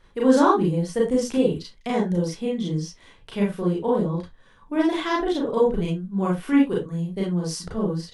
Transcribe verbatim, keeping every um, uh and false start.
It was obvious that this gate and those hinges, carefully oiled, were in the habit of opening more frequently than was supposed.